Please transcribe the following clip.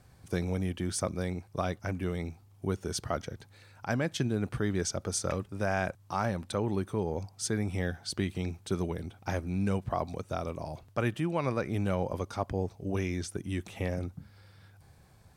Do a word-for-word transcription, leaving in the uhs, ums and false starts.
thing when you do something like I'm doing with this project. I mentioned in a previous episode that I am totally cool sitting here speaking to the wind. I have no problem with that at all. But I do want to let you know of a couple ways that you can